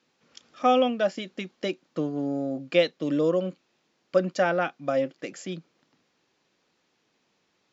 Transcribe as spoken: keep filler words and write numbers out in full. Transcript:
How long does it take to get to Lorong Penchalak by taxi?